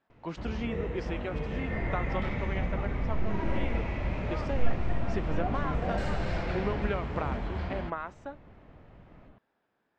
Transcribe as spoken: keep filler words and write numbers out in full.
Com o estrugido, eu sei que é o estrugido, metade dos homens que comem esta merda não sabem com o estrugido. Eu sei, sei fazer massa. O meu melhor prato é massa